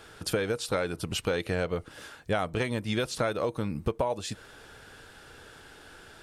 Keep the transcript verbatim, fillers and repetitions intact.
twee wedstrijden te bespreken hebben. Ja, brengen die wedstrijden ook een bepaalde situatie.